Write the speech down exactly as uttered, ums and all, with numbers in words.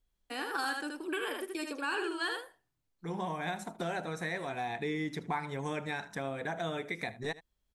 Thế hả? Tôi cũng rất là thích chơi trong đó luôn á. Đúng rồi á, sắp tới là tôi sẽ gọi là đi trực băng nhiều hơn nha. Trời đất ơi, cái cảm giác